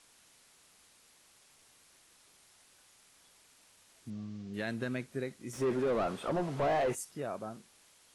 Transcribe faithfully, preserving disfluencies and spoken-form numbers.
Hmm, yani demek direkt izleyebiliyorlarmış. Ama bu bayağı eski ya, ben